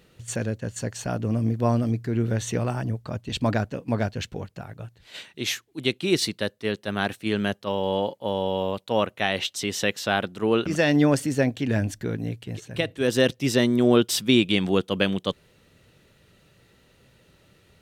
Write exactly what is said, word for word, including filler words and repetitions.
szeretett szexádon, ami van, ami körülveszi a lányokat, és magát, magát a sportágat. És ugye készítettél te már filmet a, a Tar ká es cé Szexárdról. tizennyolc-tizenkilenc környékén szerint. kétezer-tizennyolc végén volt a bemutató.